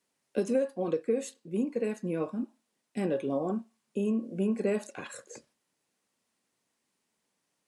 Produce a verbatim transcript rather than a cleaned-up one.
It wurdt oan de kust wynkrêft njoggen en it lân yn wynkrêft acht.